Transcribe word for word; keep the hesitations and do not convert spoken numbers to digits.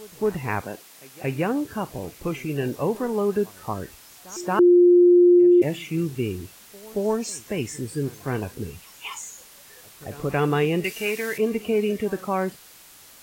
would have it, a young couple pushing an overloaded cart stopped the S U V four spaces in front of me. Yes! I put on my indicator indicating to the cars